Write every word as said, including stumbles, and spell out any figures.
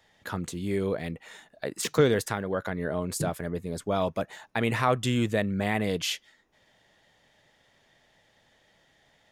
come to you, and it's clear there's time to work on your own stuff and everything as well. But I mean, how do you then manage